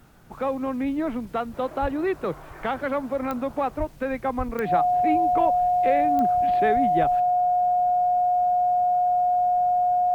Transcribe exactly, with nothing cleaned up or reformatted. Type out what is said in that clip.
Busca unos niños un tanto talluditos. Caja San Fernando cuatro, T D K Manresa cinco en Sevilla.